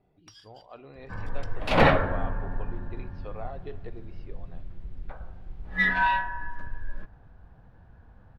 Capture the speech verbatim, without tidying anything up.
all'Università Statale con l'indirizzo radio e televisione.